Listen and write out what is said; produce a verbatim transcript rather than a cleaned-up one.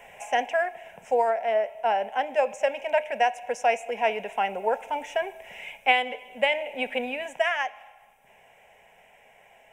center for a, an undoped semiconductor, that's precisely how you define the work function. And then you can use that